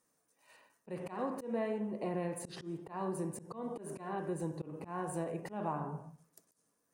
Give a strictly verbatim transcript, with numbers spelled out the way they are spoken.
Precautamein era el seschluitaus enzacontas gadas entuorn casa e clavau.